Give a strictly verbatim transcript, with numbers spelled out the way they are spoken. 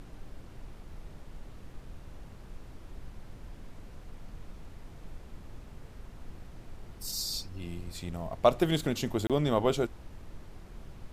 Sì, sì, no. A parte finiscono in cinque secondi, ma poi c'è